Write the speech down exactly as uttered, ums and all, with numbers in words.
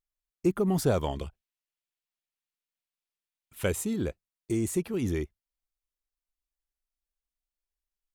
et commencez à vendre. Facile et sécurisé.